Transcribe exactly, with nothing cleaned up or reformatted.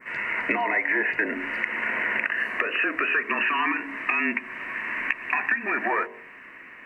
Non-existent. But super signal, Simon, and I think we've worked.